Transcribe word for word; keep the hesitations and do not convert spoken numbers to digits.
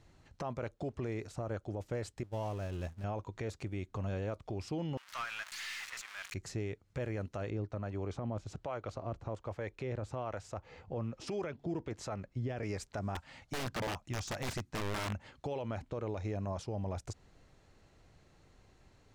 Tampere kuplii sarjakuvafestivaaleille. Ne alkoi keskiviikkona ja jatkuu sunnuntaille. Esimerkiksi perjantai-iltana juuri samaisessa paikassa Arthouse Cafe Kehräsaaressa on Suuren Kurpitsan järjestämä iltama, jossa esitellään kolme todella hienoa suomalaista